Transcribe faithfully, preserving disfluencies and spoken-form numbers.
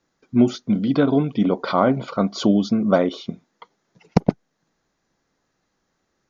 mussten wiederum die lokalen Franzosen weichen.